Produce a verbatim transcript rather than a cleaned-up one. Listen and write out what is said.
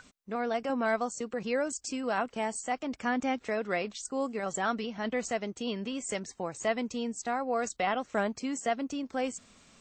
nor LEGO Marvel Superheroes two Outcast Second Contact Road Rage Schoolgirl Zombie Hunter seventeen The Sims four seventeen Star Wars Battlefront two seventeen Place